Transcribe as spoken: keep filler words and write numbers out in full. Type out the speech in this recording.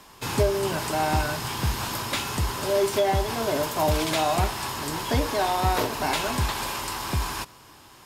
chân hoặc là gây xa cái dấu hiệu phù đồ á, mình tiếc cho các bạn lắm.